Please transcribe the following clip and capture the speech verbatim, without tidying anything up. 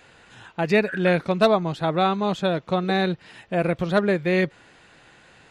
Ayer les contábamos, hablábamos eh, con el eh, responsable de